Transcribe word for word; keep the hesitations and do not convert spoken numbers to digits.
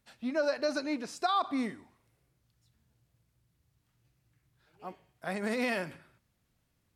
You know that doesn't need to stop you. Amen. Um, amen.